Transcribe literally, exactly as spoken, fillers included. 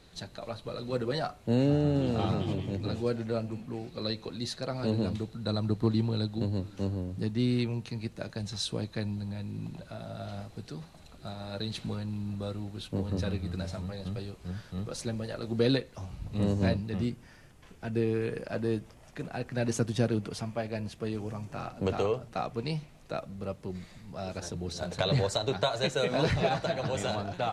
cakap lah sebab lagu ada banyak. Hmm. Ha, lagu ada dalam dua puluh, kalau ikut list sekarang ada dalam dua puluh, dalam dua puluh lima lagu. Hmm. Jadi mungkin kita akan sesuaikan dengan uh, apa tu? Uh, arrangement baru semua, hmm. cara kita nak sampaikan supaya hmm. sebab selain banyak lagu ballad oh, hmm. kan, jadi ada ada kena, kena ada satu cara untuk sampaikan supaya orang tak Betul. tak tak apa ni tak berapa uh, rasa bosan. Kalau bosan tu tak saya rasa tak akan bosan. Tak